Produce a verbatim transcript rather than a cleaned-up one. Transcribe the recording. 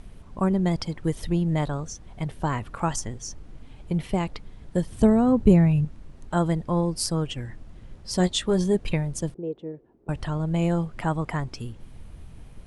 ornamented with three medals and five crosses. In fact, the thorough bearing of an old soldier. Such was the appearance of Major Bartolomeo Cavalcanti.